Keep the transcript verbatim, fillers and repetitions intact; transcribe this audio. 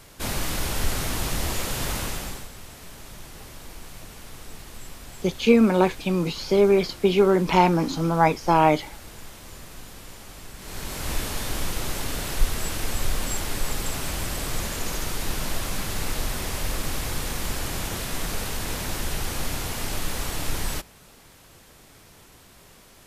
The tumour left him with serious visual impairments on the right side.